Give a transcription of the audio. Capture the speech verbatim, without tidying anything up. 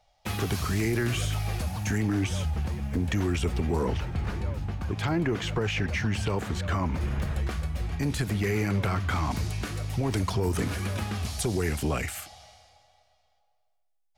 For the creators, dreamers, and doers of the world, the time to express your true self has come. Into the A M dot com. More than clothing, it's a way of life.